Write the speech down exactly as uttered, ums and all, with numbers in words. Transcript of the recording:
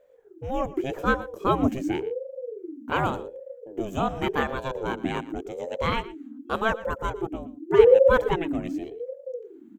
মোৰ ভীষণ খং উঠিছে, কাৰণ দুজন নেতাৰ মাজত হোৱা বেয়া প্ৰতিযোগিতাই আমাৰ প্ৰকল্পটো প্ৰায় বিপথগামী কৰিছিল।